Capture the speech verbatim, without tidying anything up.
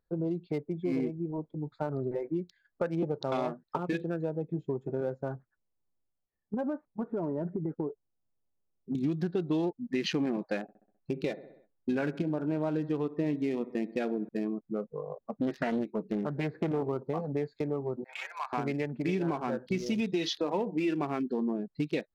तो मेरी खेती जो जी। रहेगी वो तो नुकसान हो जाएगी। पर ये बताओ हाँ, आप तो आप फिर इतना ज्यादा क्यों सोच रहे हो ऐसा? मैं बस पूछ रहा हूँ यार कि देखो, युद्ध तो दो देशों में होता है, ठीक है। लड़के मरने वाले जो होते हैं ये होते हैं, क्या बोलते हैं, मतलब अ, अपने सैनिक होते हैं। और देश के लोग होते हैं, देश के लोग होते वीर हैं, महान, सिविलियन की भी वीर जान महान जाती किसी है। भी देश का हो, वीर महान दोनों है, ठीक है।